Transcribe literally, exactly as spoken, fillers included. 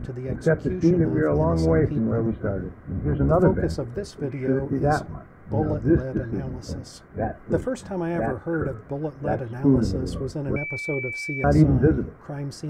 to the execution of we are a long way from where we started. Here's another the focus of this video is bullet lead analysis. The first time I ever heard of bullet lead analysis was in an episode of C S I, Crime Scene